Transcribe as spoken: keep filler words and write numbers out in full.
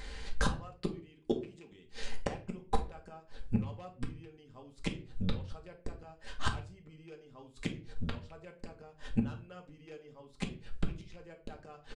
খাবার তৈরির অভিযোগে এক লক্ষ টাকা, নবাব বিরিয়ানি হাউসকে দশ হাজার টাকা, হাজি বিরিয়ানি হাউসকে দশ হাজার টাকা, নান্না বিরিয়ানি হাউসকে পঁচিশ হাজার টাকা,